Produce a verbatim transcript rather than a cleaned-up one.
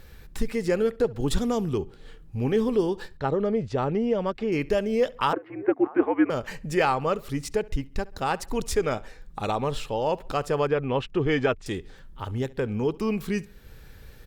থেকে যেন একটা বোঝা নামলো। মনে হলো কারণ আমি জানি আমাকে এটা নিয়ে আর চিন্তা করতে হবে না যে আমার ফ্রিজটা ঠিকঠাক কাজ করছে না আর আমার সব কাঁচা বাজার নষ্ট হয়ে যাচ্ছে। আমি একটা নতুন ফ্রিজ